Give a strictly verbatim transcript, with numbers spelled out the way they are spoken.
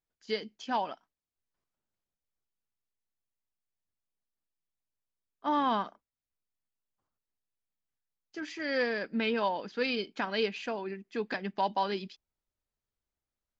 直接跳了。嗯，就是没有，所以长得也瘦，就就感觉薄薄的一片。